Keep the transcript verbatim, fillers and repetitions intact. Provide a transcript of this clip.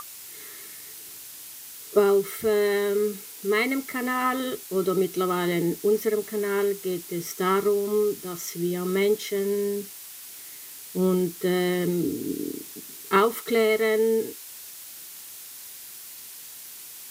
Auf ähm, meinem Kanal oder mittlerweile in unserem Kanal geht es darum, dass wir Menschen und ähm, aufklären